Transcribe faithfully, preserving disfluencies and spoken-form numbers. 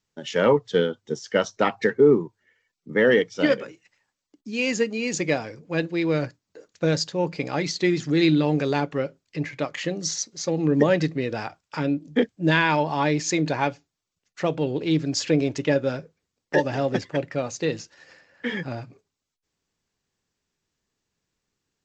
the show to discuss Doctor Who. Very excited. Yeah, but years and years ago, when we were first talking, I used to do these really long, elaborate introductions. Someone reminded me of that. And now I seem to have trouble even stringing together what the hell this podcast is. Uh,